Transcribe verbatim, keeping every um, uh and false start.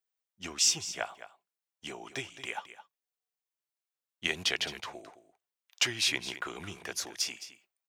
有信仰，有力量。沿着征途，追寻你革命的足迹，